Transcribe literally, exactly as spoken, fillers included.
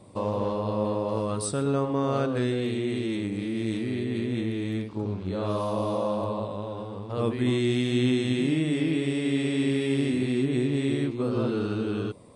सल्लम अलैकुम या हबीब